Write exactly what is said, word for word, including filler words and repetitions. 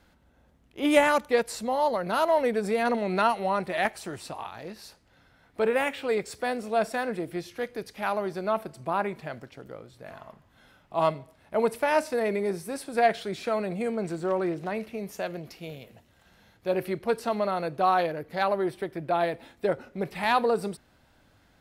E out gets smaller. Not only does the animal not want to exercise, but it actually expends less energy. If you restrict its calories enough, its body temperature goes down. Um, and what's fascinating is this was actually shown in humans as early as nineteen seventeen, that if you put someone on a diet, a calorie-restricted diet, their metabolism